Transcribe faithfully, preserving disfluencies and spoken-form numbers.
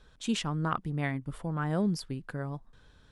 She shall not be married before my own sweet girl."